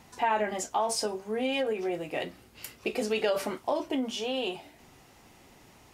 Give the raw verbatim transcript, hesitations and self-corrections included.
pattern is also really, really good because we go from open G